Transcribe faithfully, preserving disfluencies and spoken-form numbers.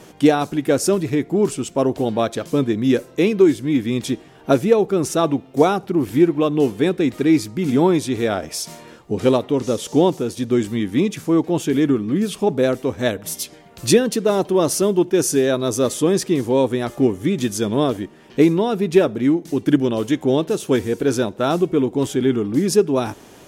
que a aplicação de recursos para o combate à pandemia em dois mil e vinte havia alcançado quatro vírgula noventa e três bilhões de reais. O relator das contas de dois mil e vinte foi o conselheiro Luiz Roberto Herbst. Diante da atuação do T C E nas ações que envolvem a covid dezenove, em nove de abril, o Tribunal de Contas foi representado pelo conselheiro Luiz Eduardo.